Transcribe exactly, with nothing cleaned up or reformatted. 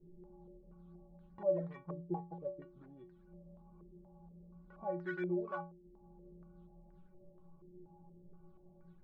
ก็ยังเห็นทำตัวปกติอยู่ใครจะไปรู้ล่ะ